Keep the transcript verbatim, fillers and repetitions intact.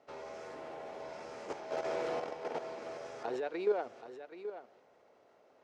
Allá arriba, allá arriba.